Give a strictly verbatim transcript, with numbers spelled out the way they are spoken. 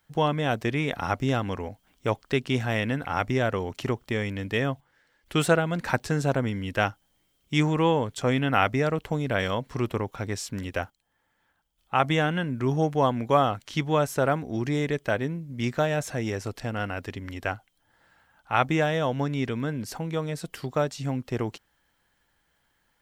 르호보암의 아들이 아비암으로 역대기 하에는 아비야로 기록되어 있는데요. 두 사람은 같은 사람입니다. 이후로 저희는 아비야로 통일하여 부르도록 하겠습니다. 아비야는 르호보암과 기브앗 사람 우리엘의 딸인 미가야 사이에서 태어난 아들입니다. 아비야의 어머니 이름은 성경에서 두 가지 형태로